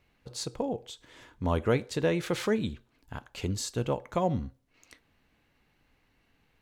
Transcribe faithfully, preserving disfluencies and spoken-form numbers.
Support. Migrate today for free at kinsta dot com.